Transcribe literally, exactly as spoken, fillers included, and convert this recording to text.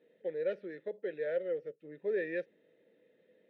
poner a su hijo a pelear, o sea, tu hijo de ahí es